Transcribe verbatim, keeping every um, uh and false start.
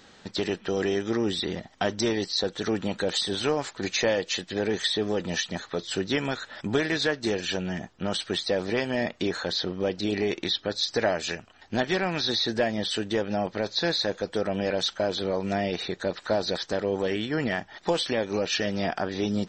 на территории Грузии, а девять сотрудников СИЗО, включая четверых сегодняшних подсудимых, были задержаны, но спустя время их освободили из-под стражи. На первом заседании судебного процесса, о котором я рассказывал на «Эхе Кавказа» второго июня, после оглашения обвинительного